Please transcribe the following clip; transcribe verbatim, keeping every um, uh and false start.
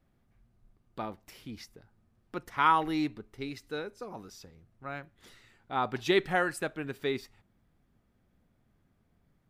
Bautista. Batali, Batista, it's all the same, right? Uh, but Jay Parrott stepping in to face